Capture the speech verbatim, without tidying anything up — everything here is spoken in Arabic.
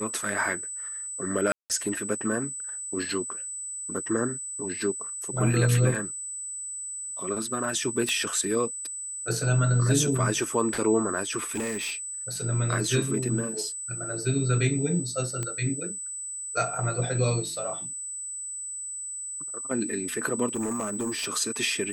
في أي حاجة. هما لا ماسكين في باتمان والجوكر، باتمان والجوكر في ما كل بالظبط. الأفلام. خلاص بقى، أنا عايز أشوف بقية الشخصيات. بس لما عايز أشوف عايز نزلوا أشوف وندر وومن، عايز أشوف فلاش، بس لما عايز أشوف بقية نزلوا الناس. لما نزلوا ذا بينجوين، مسلسل ذا بينجوين، لا عملوه حلو قوي الصراحة. هما ال- الفكرة برضو إن هما عندهم الشخصيات الشريرة